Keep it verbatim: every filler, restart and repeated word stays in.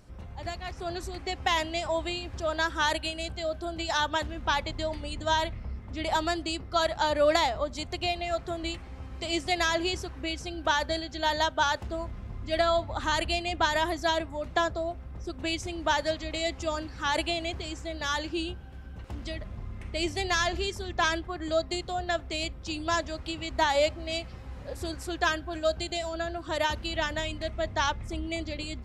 ਅਦਾਕਾਰ ਸੋਨੂ ਸੂਦ ਦੇ ਭੈਣ ਨੇ ਉਹ ਵੀ ਚੋਣਾਂ ਹਾਰ ਗਏ ਨੇ ਤੇ ਉੱਥੋਂ ਦੀ ਆਮ ਆਦਮੀ ਪਾਰਟੀ ਦੇ ਉਮੀਦਵਾਰ ਜਿਹੜੇ ਅਮਨਦੀਪ ਕੌਰ ਅਰੋੜਾ ਹੈ ਉਹ ਜਿੱਤ ਗਏ ਨੇ ਉੱਥੋਂ ਦੀ। ਤੇ ਇਸ ਦੇ ਨਾਲ ਹੀ ਸੁਖਬੀਰ ਸਿੰਘ ਬਾਦਲ ਜਲਾਲਾਬਾਦ ਤੋਂ ਜਿਹੜਾ ਉਹ ਹਾਰ ਗਏ ਨੇ ਬਾਰਾਂ ਹਜ਼ਾਰ ਵੋਟਾਂ ਤੋਂ ਸੁਖਬੀਰ ਸਿੰਘ ਬਾਦਲ ਜਿਹੜੇ ਚੋਣ ਹਾਰ ਗਏ ਨੇ। ਤੇ ਇਸ ਦੇ ਨਾਲ ਹੀ ਜਿਹੜਾ ਤੇ ਇਸ ਦੇ ਨਾਲ ਹੀ ਸੁਲਤਾਨਪੁਰ ਲੋਧੀ ਤੋਂ ਨਵਤੇਜ ਚੀਮਾ ਜੋ ਕਿ ਵਿਧਾਇਕ ਨੇ ਸੁਲਤਾਨਪੁਰ ਲੋਧੀ ਦੇ ਉਹਨਾਂ ਨੂੰ ਹਰਾ ਕੇ ਰਾਣਾ ਇੰਦਰ ਪ੍ਰਤਾਪ ਸਿੰਘ ਨੇ ਜਿਹੜੀ